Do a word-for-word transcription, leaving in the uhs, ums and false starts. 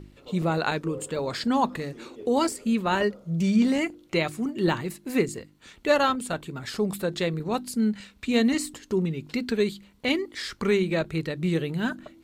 Hival ei blots der or schnorke, ors hival dile der von live wisse. Der Rams hat hima Schungster Jamie Watson, Pianist Dominik Dittrich, en Spreger Peter Bieringer,